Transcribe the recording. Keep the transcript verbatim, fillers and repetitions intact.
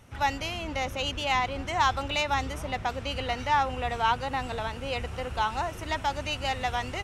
வந்து இந்த செய்தியை அறிந்து அவங்களே வந்து சில பகுதிகளில் இருந்து அவங்களோட வாகனங்களை வந்து எடுத்திருக்காங்க. சில பகுதிகளில் வந்து